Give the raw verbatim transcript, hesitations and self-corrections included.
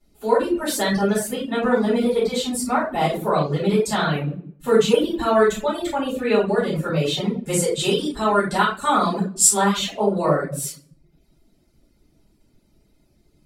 forty percent on the Sleep Number limited edition smart bed for a limited time. For J D Power twenty twenty-three award information, visit j d power dot com slash awards.